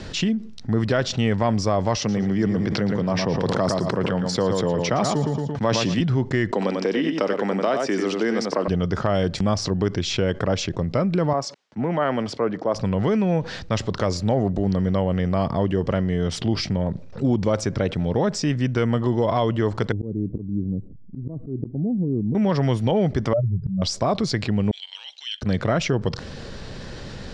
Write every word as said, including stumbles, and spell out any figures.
Ми вдячні вам за вашу неймовірну підтримку нашого подкасту протягом всього цього часу. Ваші відгуки, коментарі та рекомендації завжди насправді надихають нас робити ще кращий контент для вас. Ми маємо насправді класну новину. Наш подкаст знову був номінований на аудіопремію «Слушно» у двадцять третьому році від Megogo Audio в категорії про бізнес. І з вашою допомогою ми можемо знову підтвердити наш статус, який минулого року як найкращого подкасту.